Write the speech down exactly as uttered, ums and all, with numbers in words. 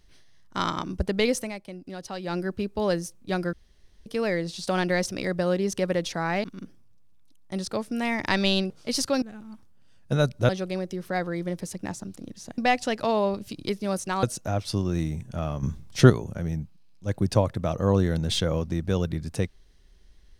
Um, but the biggest thing I can, you know, tell younger people is younger particular is just don't underestimate your abilities, give it a try, and just go from there. I mean, it's just going and that that you'll game with you forever, even if it's like not something you decide. Back to like, oh, if you, you know, it's now. That's absolutely um, true. I mean, like we talked about earlier in the show, the ability to take